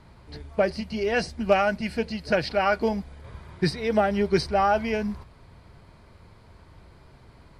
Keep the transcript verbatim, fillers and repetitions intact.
weil sie die ersten waren, die für die Zerschlagung des ehemaligen Jugoslawien